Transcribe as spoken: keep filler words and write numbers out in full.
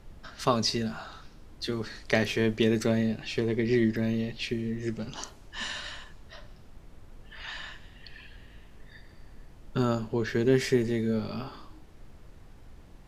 放弃了，就改学别的专业了，学了个日语专业，去日本了。嗯，我学的是这个